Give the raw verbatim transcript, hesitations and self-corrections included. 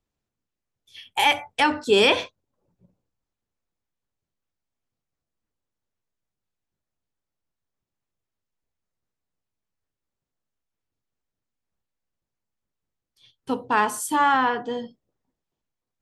É, é o quê? Tô passada.